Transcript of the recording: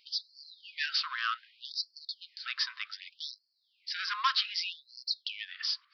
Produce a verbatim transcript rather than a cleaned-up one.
surroundings, clicks and things like that. So there's a much easier way to do this.